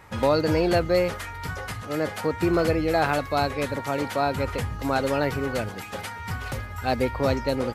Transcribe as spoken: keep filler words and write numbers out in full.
Ball नहीं लभे उन्हें खोती मगर जड़ा हल पा के तरफाली पा के कमाल वाना शुरू कर दिता। आ देखो अज तेन